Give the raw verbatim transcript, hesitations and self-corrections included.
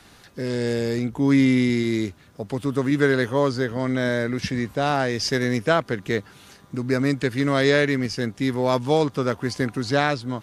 eh, in cui ho potuto vivere le cose con eh, lucidità e serenità, perché indubbiamente fino a ieri mi sentivo avvolto da questo entusiasmo